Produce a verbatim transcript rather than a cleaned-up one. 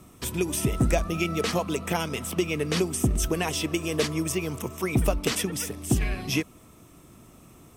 Lucid, got me in your public comments, being a nuisance when I should be in a museum for free. Fuck the two cents.